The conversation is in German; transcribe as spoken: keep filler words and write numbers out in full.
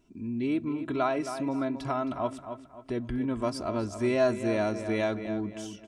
Nebengleis momentan auf der Bühne, was aber sehr, sehr, sehr gut